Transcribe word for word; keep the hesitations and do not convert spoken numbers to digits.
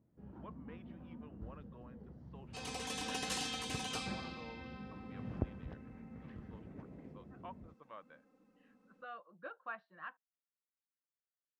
What made you even want to go into social work? Not one of those, I'm going to be a millionaire into social work. So talk to us about that. So good question. I